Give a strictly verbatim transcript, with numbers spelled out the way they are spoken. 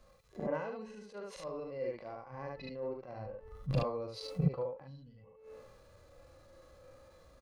When I was in South America, I had to know that Douglas Nickel anime.